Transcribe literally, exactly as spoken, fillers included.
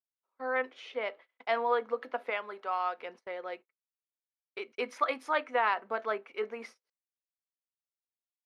Current shit, and we'll, like, look at the Family Dog and say, like it it's it's like that, but, like, at least